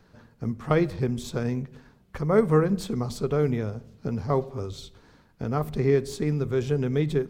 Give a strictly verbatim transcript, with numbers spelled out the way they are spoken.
and prayed him, saying, "Come over into Macedonia and help us." And after he had seen the vision, immediately